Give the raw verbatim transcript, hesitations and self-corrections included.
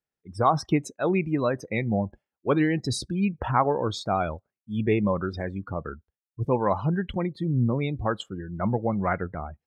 exhaust kits, L E D lights, and more. Whether you're into speed, power, or style, eBay Motors has you covered. With over one hundred twenty-two million parts for your number one ride or die.